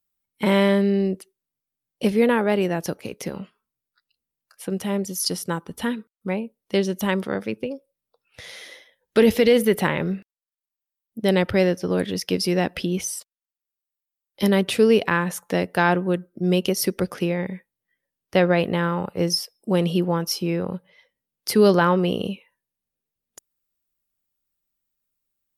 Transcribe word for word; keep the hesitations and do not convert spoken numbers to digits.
And if you're not ready, that's okay too. Sometimes it's just not the time, right? There's a time for everything. But if it is the time, then I pray that the Lord just gives you that peace. And I truly ask that God would make it super clear that right now is when He wants you to allow me